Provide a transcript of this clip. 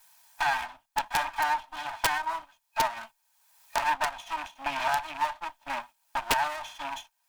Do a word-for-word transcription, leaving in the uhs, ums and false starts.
Uh, the podcast we have followed, uh, everybody seems to be happy with it. The, the virus seems